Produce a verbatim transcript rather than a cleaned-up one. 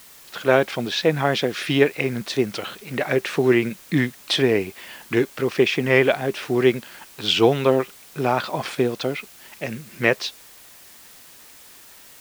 Het geluid van de Sennheiser vier eenentwintig in de uitvoering U twee, de professionele uitvoering zonder laag affilter en met